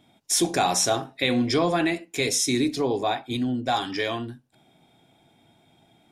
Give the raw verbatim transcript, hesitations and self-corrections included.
Tsukasa è un giovane che si ritrova in un dungeon.